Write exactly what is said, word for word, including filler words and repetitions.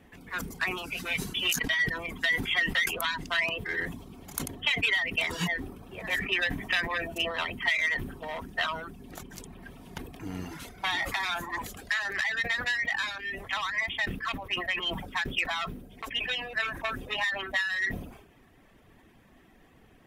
I mean, take me to the bed, and we spent ten thirty last night. Can't do that again because he was struggling, being really tired at school, so... Mm. But um, um, I remembered, um, oh, I'm going to share a couple things I need to talk to you about. A few things I'm supposed to be having done